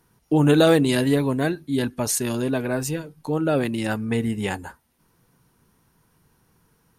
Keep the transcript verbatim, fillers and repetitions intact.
Une la avenida Diagonal y el Paseo de la Gracia con la avenida Meridiana.